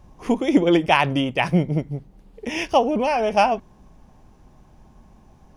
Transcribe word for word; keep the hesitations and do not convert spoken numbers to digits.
อุ้ยบริการดีจังขอบคุณมากเลยครับ